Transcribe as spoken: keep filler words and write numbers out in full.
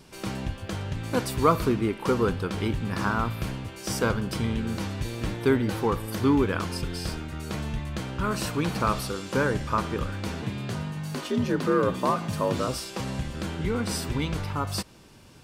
That's roughly the equivalent of eight and a half, seventeen, and thirty-four fluid ounces. Our swing tops are very popular. Ginger Burr Hawk told us, your swing tops